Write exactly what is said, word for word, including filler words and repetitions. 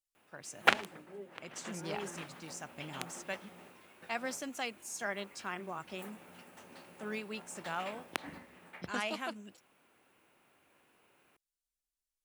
person. It's just yeah. easy to do something else. But ever since I started time blocking three weeks ago, I have